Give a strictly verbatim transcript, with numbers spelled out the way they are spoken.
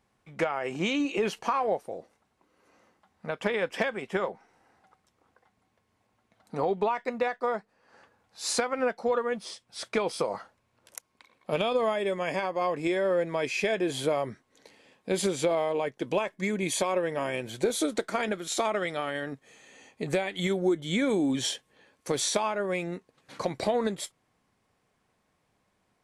guy. He is powerful. And I'll tell you, it's heavy too. The old Black and Decker seven and a quarter inch skill saw. Another item I have out here in my shed is um, this is uh, like the Black Beauty soldering irons. This is the kind of a soldering iron that you would use for soldering components